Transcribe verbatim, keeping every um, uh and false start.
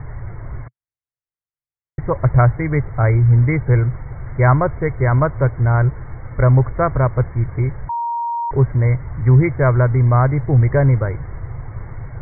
उन्नीस सौ अठासी ਵਿੱਚ ਆਈ ਹਿੰਦੀ ਫਿਲਮ ਕਿਆਮਤ ਸੇ ਕਿਆਮਤ ਤੱਕ ਨਾਲ ਪ੍ਰਮੁੱਖਤਾ ਪ੍ਰਾਪਤ ਕੀਤੀ। ਉਸਨੇ ਜੂਹੀ ਚਾਵਲਾ ਦੀ ਮਾਂ ਦੀ ਭੂਮਿਕਾ ਨਿਭਾਈ।